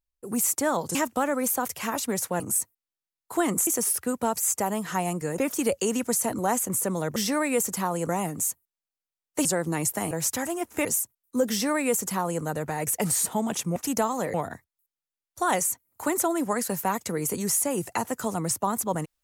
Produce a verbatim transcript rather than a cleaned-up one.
we still have buttery soft cashmere sweaters. Quince is a scoop up stunning high-end good, fifty to eighty percent less than similar luxurious Italian brands. They deserve nice things. They're starting at fifty luxurious Italian leather bags and so much more. fifty dollars more. Plus, Quince only works with factories that use safe, ethical, and responsible manufacturing.